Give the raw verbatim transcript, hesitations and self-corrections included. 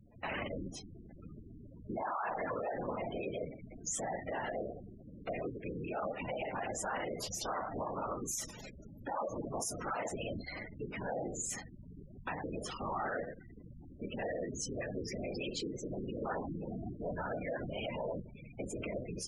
And now I read Wendy and said that it would be okay if I decided to start hormones. That was a little surprising because I think it's hard because, you know, who's going to date you? Is it going to be like you? You're not your man. Is it going to be